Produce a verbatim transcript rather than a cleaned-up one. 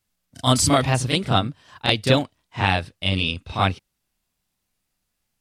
On Smart Passive Income, I don't have any podcast